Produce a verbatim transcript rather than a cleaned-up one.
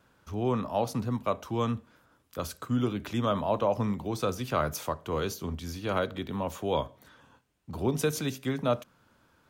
hohen Außentemperaturen das kühlere Klima im Auto auch ein großer Sicherheitsfaktor ist und die Sicherheit geht immer vor. Grundsätzlich gilt natürlich,